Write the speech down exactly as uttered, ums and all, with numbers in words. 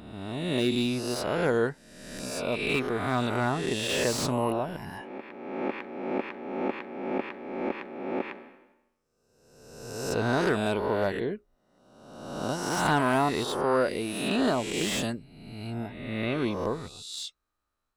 Uh, maybe this other uh, paper on the ground could shed some more light on it. It's another medical record. Uh, this time around it's for a female patient named Mary Burroughs.